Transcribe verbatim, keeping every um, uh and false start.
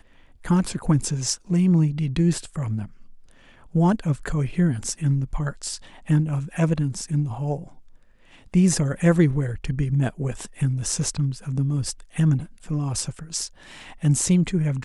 consequences lamely deduced from them, want of coherence in the parts, and of evidence in the whole. These are everywhere to be met with in the systems of the most eminent philosophers, and seem to have